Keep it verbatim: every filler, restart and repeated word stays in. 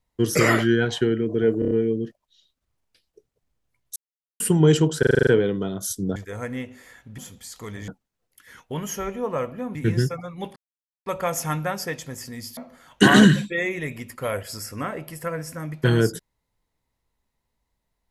Olur sarıcı ya şöyle olur ya böyle olur. Sunmayı çok severim ben aslında. Bir de hani bir psikoloji. Onu söylüyorlar biliyor musun? Hı Bir hı. insanın mutlaka senden seçmesini istiyorum. A ile B ile git karşısına. İki tanesinden bir tanesi Evet.